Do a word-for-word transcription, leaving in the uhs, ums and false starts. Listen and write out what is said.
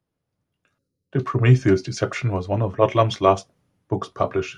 The Prometheus Deception was one of Ludlum's last books published.